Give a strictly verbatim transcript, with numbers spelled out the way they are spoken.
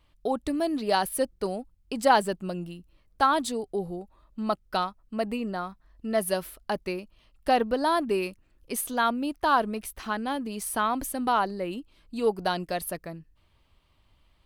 Ottoman ਰਿਆਸਤ ਤੋਂ ਇਜਾਜ਼ਤ ਮੰਗੀ ਤਾਂ ਜੋ ਉਹ ਮੱਕਾ, ਮਦੀਨਾ, ਨਜਫ਼ ਅਤੇ ਕਰਬਲਾ ਦੇ ਇਸਲਾਮੀ ਧਾਰਮਿਕ ਸਥਾਨਾਂ ਦੀ ਸਾਂਭ ਸੰਭਾਲ ਲਈ ਯੋਗਦਾਨ ਕਰ ਸਕਣ।